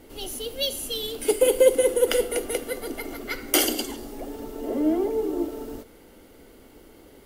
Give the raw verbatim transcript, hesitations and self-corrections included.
Fishy, fishy.